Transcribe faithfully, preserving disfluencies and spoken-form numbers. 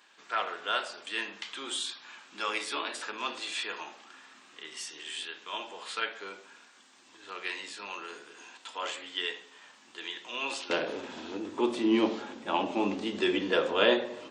parlent là viennent tous d'horizons extrêmement différents. Et c'est justement pour ça que nous organisons le trois juillet deux mille onze, là, nous continuons les rencontres dites de Ville d'Avray.